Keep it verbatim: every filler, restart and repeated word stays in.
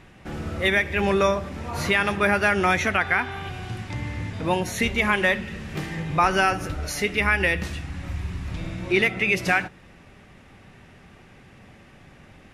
এই ব্যাগটির মূল্য ছিয়ানব্বই হাজার নয়শো টাকা এবং CT hundred Bajaj CT hundred electric start